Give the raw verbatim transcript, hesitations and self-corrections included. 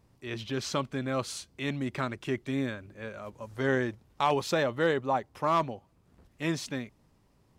it's just something else in me kind of kicked in, a, a very, I would say a very like primal instinct